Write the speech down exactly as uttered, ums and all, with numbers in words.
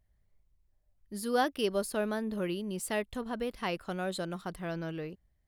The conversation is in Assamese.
যোৱা কেইবছৰমান ধৰি নিস্বাৰ্থভাৱে ঠাইখনৰ জনসাধাৰণলৈ